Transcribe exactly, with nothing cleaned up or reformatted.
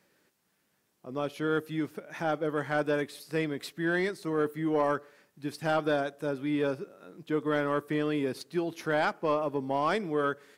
I'm not sure if you have ever had that ex same experience, or if you are just have that, as we uh, joke around in our family, a steel trap uh, of a mind where